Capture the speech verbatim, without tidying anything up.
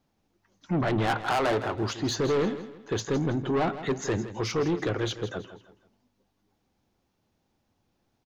Baina hala eta guztiz ere, testamentua ez zen osorik errespetatu.